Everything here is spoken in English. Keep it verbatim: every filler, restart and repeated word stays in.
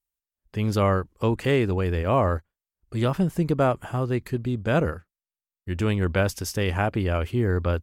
Things are okay the way they are, but you often think about how they could be better. You're doing your best to stay happy out here, but